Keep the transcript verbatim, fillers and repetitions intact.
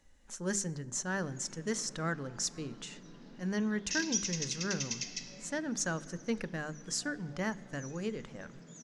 listened in silence to this startling speech, and then returning to his room, set himself to think about the certain death that awaited him.